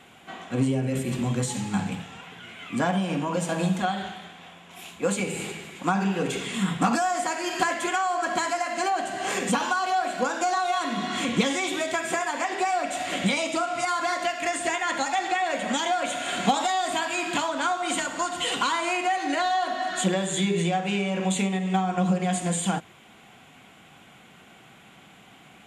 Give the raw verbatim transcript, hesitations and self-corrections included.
በእግዚአብሔር ፊት ሞገስ እናገኝ። ዛሬ ሞገስ አግኝተሃል? ዮሴፍ ሽማግሌዎች ሞገስ አግኝታችሁ ነው የምታገለግሉት? ዘማሪዎች፣ ወንጌላውያን፣ የዚህ ቤተክርስቲያን አገልጋዮች፣ የኢትዮጵያ ቤተ ክርስቲያናት አገልጋዮች፣ መሪዎች ሞገስ አግኝተው ነው የሚሰብኩት? አይደለም። ስለዚህ እግዚአብሔር ሙሴንና ኖህን ያስነሳል።